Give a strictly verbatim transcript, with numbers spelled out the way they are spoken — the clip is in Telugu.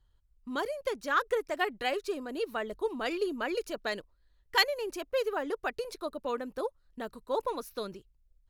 మరింత జాగ్రత్తగా డ్రైవ్ చేయమని వాళ్లకు మళ్లీ మళ్లీ చెప్పాను, కానీ నేను చెప్పేది వాళ్ళు పట్టించుకోకపోవడంతో నాకు కోపమొస్తోంది.